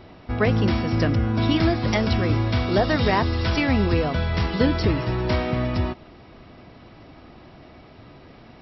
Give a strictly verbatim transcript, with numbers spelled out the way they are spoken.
braking system, keyless entry, leather-wrapped steering wheel, Bluetooth,